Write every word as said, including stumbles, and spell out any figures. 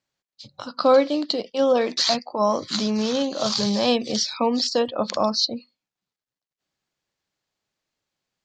According to Eilert Ekwall, the meaning of the name is "homestead of Osse".